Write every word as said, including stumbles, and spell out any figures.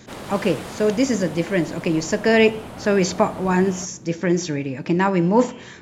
Okay, so this is a difference. Okay, you circle it, so we spot one difference already. Okay, now we move